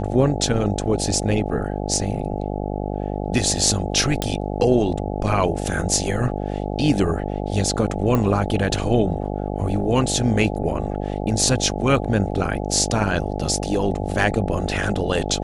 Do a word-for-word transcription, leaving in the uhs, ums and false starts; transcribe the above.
One turned towards his neighbor, saying, "This is some tricky old bow fancier. Either he has got one like it at home, or he wants to make one. In such workmanlike style does the old vagabond handle it."